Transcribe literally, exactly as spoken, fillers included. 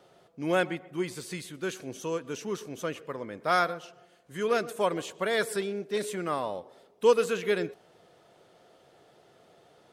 no âmbito do exercício das, funções, das suas funções parlamentares, violando de forma expressa e intencional todas as garantias